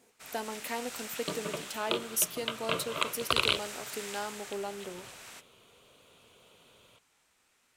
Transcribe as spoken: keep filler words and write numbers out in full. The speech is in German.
Da man keine Konflikte mit Italien riskieren wollte, verzichtete man auf den Namen Rolando.